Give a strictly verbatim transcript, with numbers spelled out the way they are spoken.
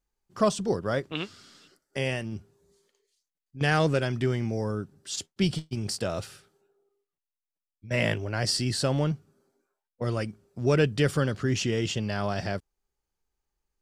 across the board, right? Mm-hmm. And now that I'm doing more speaking stuff, man, when I see someone, or like what a different appreciation now I have